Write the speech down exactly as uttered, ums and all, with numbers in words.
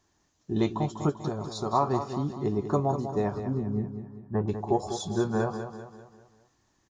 Les constructeurs se raréfient et les commanditaires diminuent, mais les courses demeurent.